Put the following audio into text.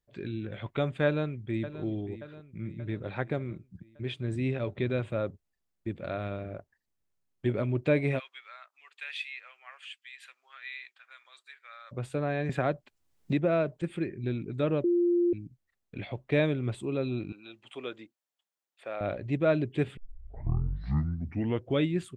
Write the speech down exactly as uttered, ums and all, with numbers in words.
الحكام فعلا بيبقوا م- بيبقى الحكم مش نزيه او كده، فبيبقى بيبقى متجه او بيبقى مرتشي او معرفش بيسموها ايه، انت فاهم قصدي. ف... بس انا يعني ساعات دي بقى بتفرق للاداره، الحكام المسؤوله للبطوله دي، فدي بقى اللي بتفرق البطوله كويس